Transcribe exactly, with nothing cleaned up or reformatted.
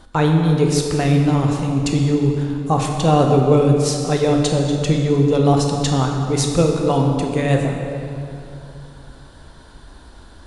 I need explain nothing to you after the words I uttered to you the last time we spoke long together.